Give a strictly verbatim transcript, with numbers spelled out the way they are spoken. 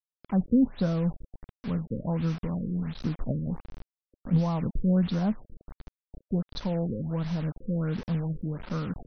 I think so, was the elder brother recalled. And while the poor dressed, Dick told of what had occurred and what he had heard.